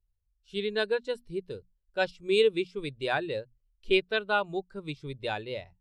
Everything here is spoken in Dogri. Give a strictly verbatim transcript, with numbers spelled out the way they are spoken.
श्रीनगर च स्थित कश्मीर विश्व-विद्यालय खेतर दा मुक्ख विश्व-विद्यालय ऐ।